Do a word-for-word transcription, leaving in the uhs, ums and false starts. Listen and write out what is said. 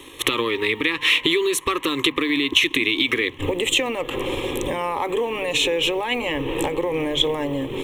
второго ноября юные спартанки провели четыре игры. У девчонок огромнейшее желание, огромное желание